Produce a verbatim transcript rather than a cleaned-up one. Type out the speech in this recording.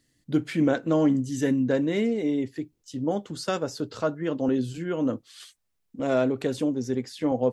depuis maintenant une dizaine d'années. Et effectivement, tout ça va se traduire dans les urnes à l'occasion des élections européennes